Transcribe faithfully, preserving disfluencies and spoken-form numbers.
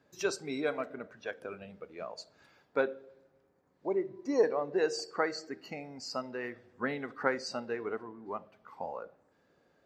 It's just me. I'm not going to project that on anybody else. But what it did on this Christ the King Sunday, Reign of Christ Sunday, whatever we want to call it,